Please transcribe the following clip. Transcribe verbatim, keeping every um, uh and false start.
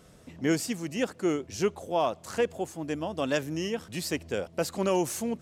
mais aussi vous dire que je crois très profondément dans l'avenir du secteur. Parce qu'on a au fond